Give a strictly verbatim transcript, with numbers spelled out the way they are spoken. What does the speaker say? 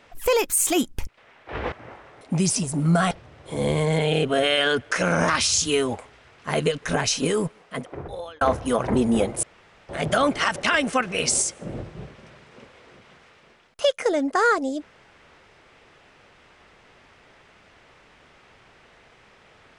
Philip, sleep. This is my... I will crush you. I will crush you and all of your minions. I don't have time for this. Pickle and Barney...